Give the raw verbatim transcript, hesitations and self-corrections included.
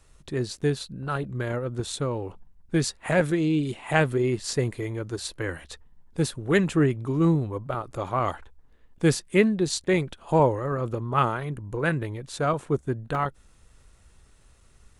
'Tis this nightmare of the soul, this heavy, heavy sinking of the spirit, this wintry gloom about the heart, this indistinct horror of the mind blending itself with the dark